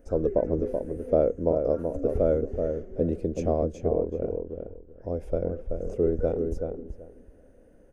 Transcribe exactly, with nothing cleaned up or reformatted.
on the bottom of the bottom of the phone, of the phone, and you can charge your uh, iPhone through that.